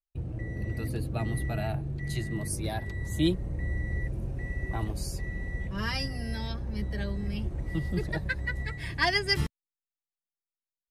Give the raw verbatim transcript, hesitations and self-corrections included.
Entonces vamos para chismosear, ¿sí? Vamos. Ay, no, me traumé. Ha de ser